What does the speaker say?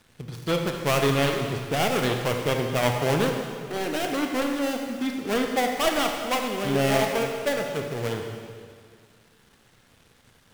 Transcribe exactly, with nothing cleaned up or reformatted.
The Pacific Friday night into Saturday for Southern California. And that may bring uh, some decent rainfall. Probably not flooding rainfall, no. but beneficial rainfall.